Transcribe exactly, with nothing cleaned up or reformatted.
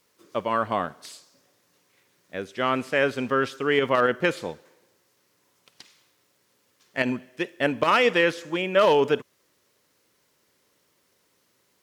of our hearts. As John says in verse three of our epistle, and, th- and by this we know that